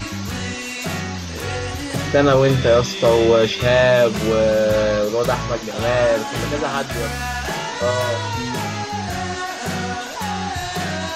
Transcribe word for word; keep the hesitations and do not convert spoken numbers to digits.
انا وانت يا اسطى وشهاب والواد احمد جمال كنا كذا حد يا اسطى. اه